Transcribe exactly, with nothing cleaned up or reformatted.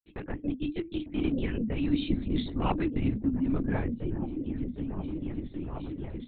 Это косметический эксперимент, дающий лишь слабый приступ демократии.